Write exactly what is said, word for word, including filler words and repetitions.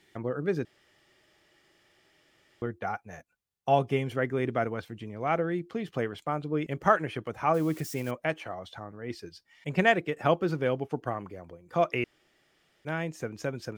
Gambler or visit gambler dot net. All games regulated by the West Virginia Lottery. Please play responsibly in partnership with Hollywood Casino at Charlestown Races. In Connecticut, help is available for problem gambling. Call eight nine seven seven seven